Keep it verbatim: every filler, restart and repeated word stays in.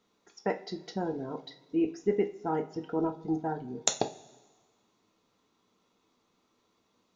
Expected turnout: The exhibit sites had gone up in value.